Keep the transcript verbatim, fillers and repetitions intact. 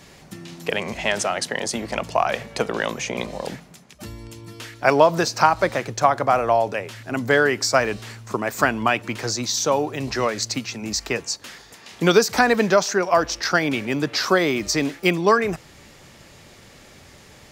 getting hands-on experience that you can apply to the real machining world. I love this topic. I could talk about it all day. And I'm very excited for my friend Mike because he so enjoys teaching these kids. You know, this kind of industrial arts training in the trades, in, in learning